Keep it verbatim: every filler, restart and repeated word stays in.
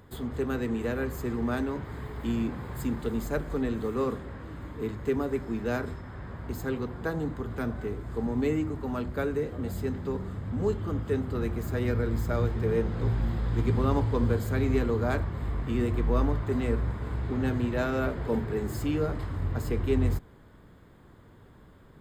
Es un tema de mirar al ser humano y sintonizar con el dolor. El tema de cuidar es algo tan importante. Como médico, como alcalde, me siento muy contento de que se haya realizado este evento, de que podamos conversar y dialogar y de que podamos tener una mirada comprensiva hacia quienes